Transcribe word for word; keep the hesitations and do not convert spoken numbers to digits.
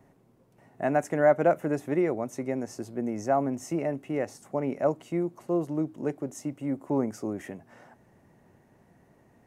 And that's going to wrap it up for this video. Once again, this has been the Zalman C N P S twenty L Q closed-loop liquid C P U cooling solution.